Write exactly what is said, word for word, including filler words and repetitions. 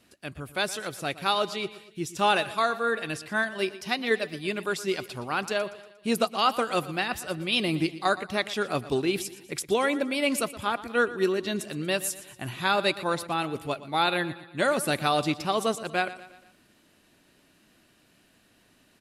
and professor of psychology. He's taught at Harvard and is currently tenured at the University of Toronto. He is the author of Maps of Meaning, The Architecture of Beliefs, exploring the meanings of popular religions and myths and how they correspond with what modern neuropsychology tells us about